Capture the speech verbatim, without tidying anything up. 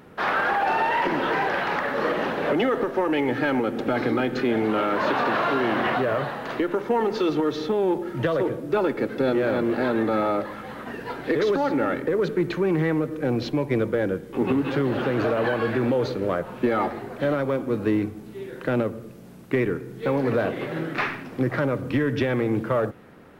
When you were performing Hamlet back in nineteen sixty-three, yeah, your performances were so delicate, so delicate and yeah. and, and uh, extraordinary. It was, it was between Hamlet and Smokey and the Bandit, mm-hmm. two things that I wanted to do most in life. Yeah, and I went with the kind of gator. I went with that, the kind of gear jamming card.